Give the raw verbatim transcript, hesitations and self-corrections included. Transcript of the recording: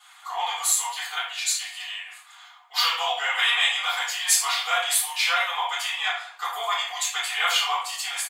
кроны высоких тропических деревьев. Уже долгое время они находились в ожидании случайного падения какого-нибудь потерявшего бдительность